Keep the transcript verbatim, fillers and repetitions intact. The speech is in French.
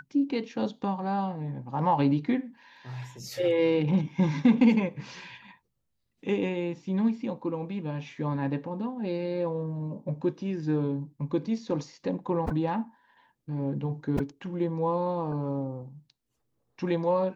petit quelque chose par là, euh, vraiment ridicule. Ouais, c'est sûr. Et, et sinon, ici en Colombie, ben, je suis en indépendant et on, on cotise, euh, on cotise sur le système colombien. Euh, donc, euh, tous les mois, euh, tous les mois,